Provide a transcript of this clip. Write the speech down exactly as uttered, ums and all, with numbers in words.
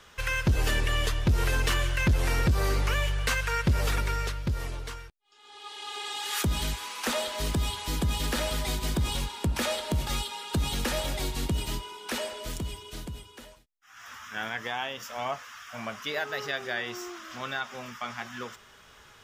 Na guys, oh, kung mag-kiat na siya guys, muna akong panghadlok.